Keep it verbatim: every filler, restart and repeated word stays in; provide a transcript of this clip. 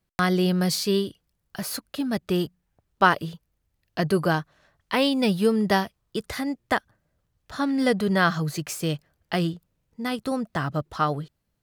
ꯃꯥꯂꯦꯝ ꯑꯁꯤ ꯑꯁꯨꯛꯀꯤ ꯃꯇꯤꯛ ꯄꯥꯛꯏ ꯑꯗꯨꯒ ꯑꯩꯅ ꯌꯨꯝꯗ ꯏꯊꯟꯇ ꯐꯝꯂꯗꯨꯅ ꯍꯧꯖꯤꯛꯁꯦ ꯑꯩ ꯅꯥꯏꯇꯣꯝ ꯇꯥꯕ ꯐꯥꯎꯏ꯫